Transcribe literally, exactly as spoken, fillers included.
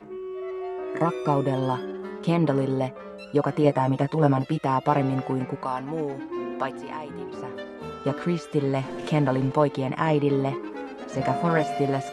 Rakkaudella, Kendallille, joka tietää mitä tuleman pitää paremmin kuin kukaan muu, paitsi äitinsä, ja Christille, Kendallin poikien äidille, sekä Forrestille,